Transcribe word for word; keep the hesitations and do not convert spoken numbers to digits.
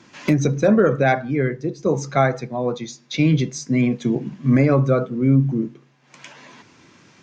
In September of that year, Digital Sky Technologies changed its name to Mail dot R U Group.